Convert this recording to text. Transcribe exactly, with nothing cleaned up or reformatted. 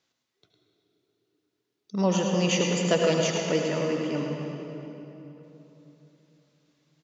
Может, мы еще по стаканчику пойдем выпьем?